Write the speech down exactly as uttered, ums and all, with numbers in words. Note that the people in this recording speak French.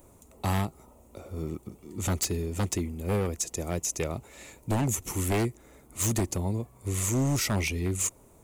à euh, vingt et une heures, et cetera, et cetera. Donc vous pouvez vous détendre, vous changer, vous